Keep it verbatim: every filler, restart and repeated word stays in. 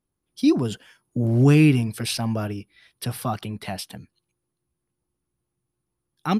He was waiting for somebody to fucking test him. I'm